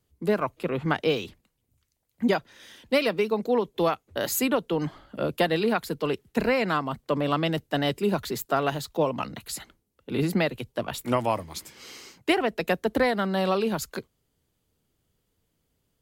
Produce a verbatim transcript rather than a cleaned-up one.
verrokkiryhmä ei. Ja neljän viikon kuluttua sidotun käden lihakset oli treenaamattomilla menettäneet lihaksistaan lähes kolmanneksen. Eli siis merkittävästi. No varmasti. Tervettä kättä treenanneilla lihas...